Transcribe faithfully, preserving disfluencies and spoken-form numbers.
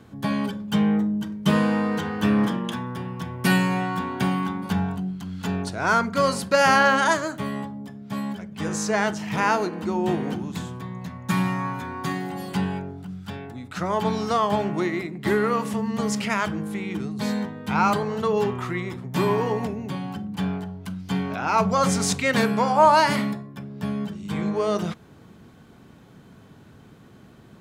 Time goes by, I guess that's how it goes. We've come a long way, girl, from those cotton fields out on Old Creek Road. I was a skinny boy, you were the